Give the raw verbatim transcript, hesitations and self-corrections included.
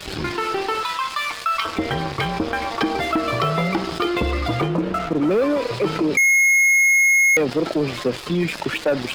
O primeiro é que é ver com os desafios que o Estado